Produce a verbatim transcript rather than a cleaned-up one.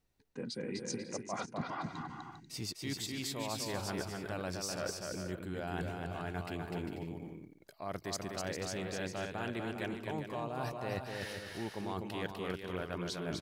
miten se itse tapahtumaan. Siis yksi iso asiahan tällaisessa nykyään ainakin, kun artisti tai esiintyjä tai bändi, mikä onkaan lähtee ulkomaan kiertueelle, tulee tämmöiselle